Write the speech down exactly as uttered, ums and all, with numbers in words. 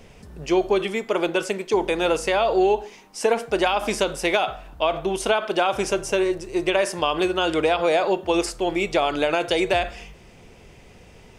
जो कुछ भी परविंदर सिंह झोटे ने दस्सिया वो सिर्फ पचास फीसद सीगा और दूसरा पचास फीसद जिहड़ा इस मामले दे नाल जुड़िया होया वो पुलिस तो भी जान लेना चाहिए है।